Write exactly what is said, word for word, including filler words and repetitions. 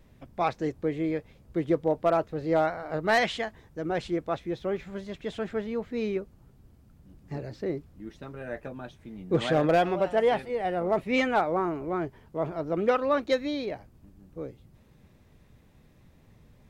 a pasta, depois ia, depois ia para o aparato, fazia a mecha, da mecha ia para as fiações, fazia as fiações, fazia o fio. Era assim. E o estambre era aquele mais fininho? O estambre era uma bateria assim, era lã fina, lã, lã, lã, a melhor lã que havia. Uhum. Pois.